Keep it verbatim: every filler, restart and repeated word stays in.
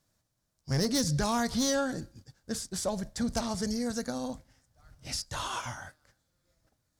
When it gets dark here, this is over two thousand years ago, it's dark.